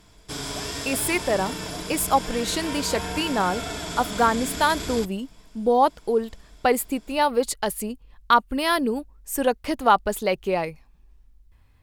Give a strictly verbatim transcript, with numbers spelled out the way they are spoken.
ਇਸੇ ਤਰ੍ਹਾਂ ਇਸ ਆਪਰੇਸ਼ਨ ਦੀ ਸ਼ਕਤੀ ਨਾਲ ਅਫ਼ਗ਼ਾਨਿਸਤਾਨ ਤੋਂ ਵੀ ਬਹੁਤ ਉਲਟ ਪਰਿਸਥਿਤੀਆਂ ਵਿੱਚ ਅਸੀਂ ਆਪਣਿਆਂ ਨੂੰ ਸੁਰੱਖਿਅਤ ਵਾਪਸ ਲੈ ਕੇ ਆਏ।